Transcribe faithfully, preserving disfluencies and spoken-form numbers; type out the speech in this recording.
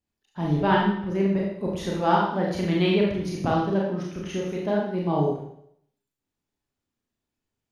A llevant podem observar la xemeneia principal de la construcció feta de maó.